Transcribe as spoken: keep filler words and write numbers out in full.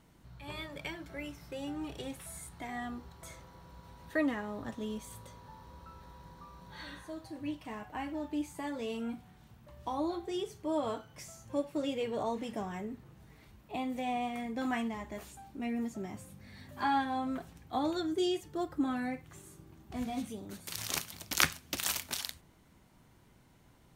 And everything is stamped, for now at least. So to recap, I will be selling all of these books. Hopefully they will all be gone. And then, don't mind that, that's, my room is a mess. Um, all of these bookmarks, and then zines.